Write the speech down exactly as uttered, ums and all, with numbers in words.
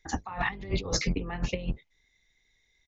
to five hundred, yours could be monthly.